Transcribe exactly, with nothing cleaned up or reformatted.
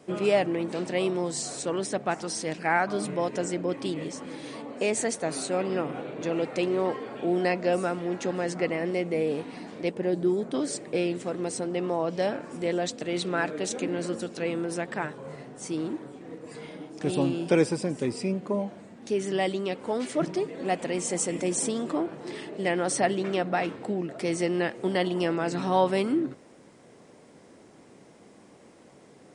Invierno, então traímos só os sapatos cerrados, botas e botines. Essa estação não, eu tenho uma gama muito mais grande de, de produtos e informação de moda das três marcas que nós traemos acá, sim. Que são trescientos y sesenta y cinco. Que é a linha Comfort, a trezentos y sesenta y cinco, a nossa linha By Cool, que é uma linha mais jovem.